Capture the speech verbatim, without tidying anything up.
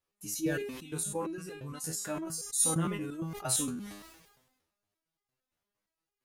y los bordes de algunas escamas son a menudo azul.